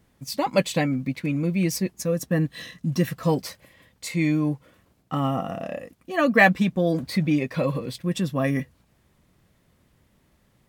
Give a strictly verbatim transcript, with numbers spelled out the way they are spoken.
it's not much time between movies, so it's been difficult to, uh, you know, grab people to be a co-host, which is why